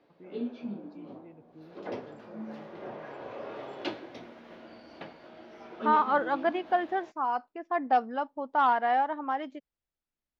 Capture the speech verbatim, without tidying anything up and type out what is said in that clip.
일 층입니다. हाँ, और अगर ये कल्चर साथ के साथ डेवलप होता आ रहा है और हमारे